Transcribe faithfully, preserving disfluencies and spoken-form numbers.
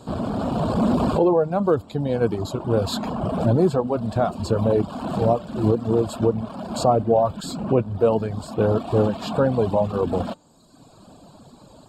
Well, there were a number of communities at risk, and these are wooden towns. They're made a lot of wooden roofs, wooden sidewalks, wooden buildings. They're, they're extremely vulnerable.